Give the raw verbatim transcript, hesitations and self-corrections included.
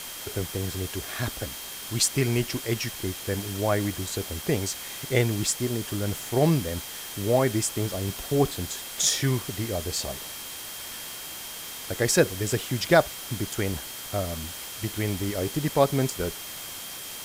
certain things need to happen. We still need to educate them why we do certain things, and we still need to learn from them why these things are important to the other side. Like I said, there's a huge gap between um, between the I T departments, the